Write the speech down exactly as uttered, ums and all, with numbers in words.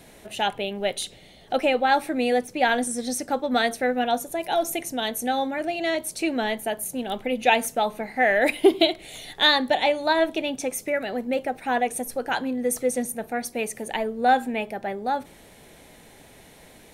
shopping, which, okay, a while for me, let's be honest, it's just a couple months. For everyone else, it's like, oh, six months. No, Marlena, it's two months. That's, you know, a pretty dry spell for her. um, but I love getting to experiment with makeup products. That's what got me into this business in the first place, because I love makeup. I love